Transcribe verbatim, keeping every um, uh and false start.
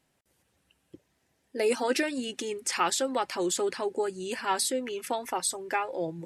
你可將意見、查詢或投訴透過以下書面方法送交我們